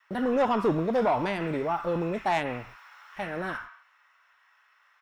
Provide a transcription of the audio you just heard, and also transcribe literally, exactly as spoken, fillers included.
ถ้ามึงเลือกความสุขมึงก็ไปบอกแม่มึงดิว่าเออมึงไม่แต่งแค่นั้นน่ะ